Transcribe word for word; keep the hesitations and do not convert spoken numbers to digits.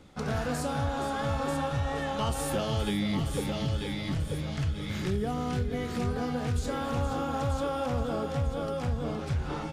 مستانی خیال میکنم امشب